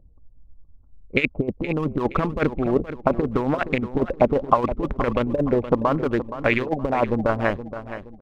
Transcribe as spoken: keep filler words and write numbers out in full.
ਇਹ ਖੇਤੀ ਨੂੰ ਜੋਖਮ ਭਰਪੂਰ ਅਤੇ ਦੋਵਾਂ ਇਨਪੁਟ ਅਤੇ ਆਉਟਪੁੱਟ ਪ੍ਰਬੰਧਨ ਦੇ ਸੰਬੰਧ ਵਿੱਚ ਅਯੋਗ ਬਣਾ ਦਿੰਦਾ ਹੈ।